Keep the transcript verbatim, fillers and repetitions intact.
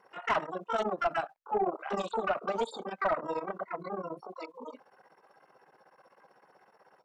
อากาศมันเป็นเพื่อนหนูกับแบบครูอันนี้คือแบบไม่ได้คิดมาก่อนเลยมันจะทำให้หนูรู้สึกอย่างนี้